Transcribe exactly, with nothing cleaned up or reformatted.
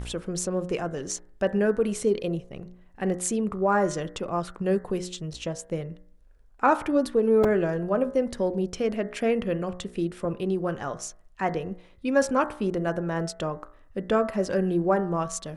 from some of the others, but nobody said anything, and it seemed wiser to ask no questions just then. Afterwards, when we were alone, one of them told me Ted had trained her not to feed from anyone else, adding, "You must not feed another man's dog. A dog has only one master."